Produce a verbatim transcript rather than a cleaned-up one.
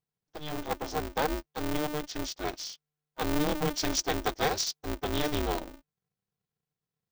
Tenia un representant en mil vuit-cents tres. En mil vuit-cents trenta-tres en tenia dinou.